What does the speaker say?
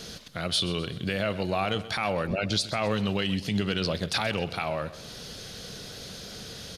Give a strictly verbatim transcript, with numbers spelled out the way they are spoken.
Absolutely. They have a lot of power, not just power in the way you think of it as like a title power.